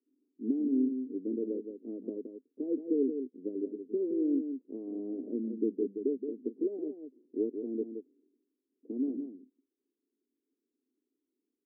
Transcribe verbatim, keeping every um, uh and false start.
money, we went about, uh, about title, valedictorian, uh, and the, the, the rest of the class. What kind of, come on.